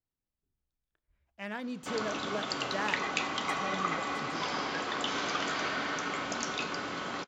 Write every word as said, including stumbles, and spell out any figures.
And I need to let that tell me what to do.